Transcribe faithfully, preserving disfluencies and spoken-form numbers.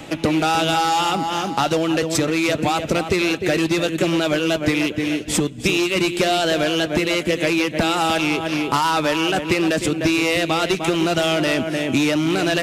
ാകാം അതുകൊണ്ട് ചെറിയ പാത്രത്തിൽ കരുതി വെക്കുന്ന വെള്ളത്തിൽ ശുദ്ധീകരിക്കാതെ വെള്ളത്തിലേക്ക് കൈയിട്ടാൽ ആ വെള്ളത്തിന്റെ ശുദ്ധിയെ ബാധിക്കുന്നതാണ് എന്ന നില